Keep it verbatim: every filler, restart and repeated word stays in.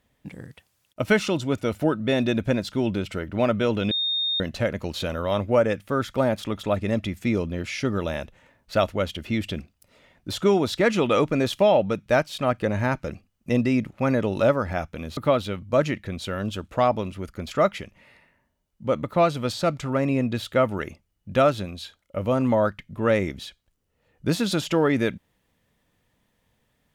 Officials with the Fort Bend Independent School District want to build a new and technical center on what at first glance looks like an empty field near Sugar Land, southwest of Houston. The school was scheduled to open this fall, but that's not going to happen. Indeed, when it'll ever happen is because of budget concerns or problems with construction, but because of a subterranean discovery, dozens of unmarked graves. This is a story that